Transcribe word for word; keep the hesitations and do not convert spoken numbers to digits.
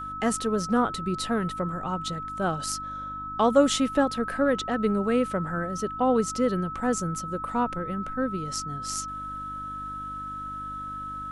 Esther was not to be turned from her object thus, although she felt her courage ebbing away from her as it always did in the presence of the Cropper imperviousness.